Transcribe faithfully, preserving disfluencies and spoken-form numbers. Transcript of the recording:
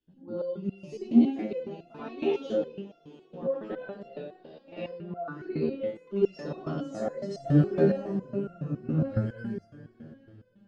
will be significantly financially more productive and more creatively so uncertain.